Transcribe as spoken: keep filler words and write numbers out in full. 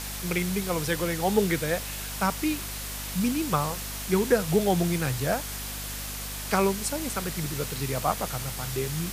merinding kalau misalnya gue lagi ngomong gitu ya. Tapi minimal ya udah gue ngomongin aja. Kalau misalnya sampai tiba-tiba terjadi apa-apa karena pandemi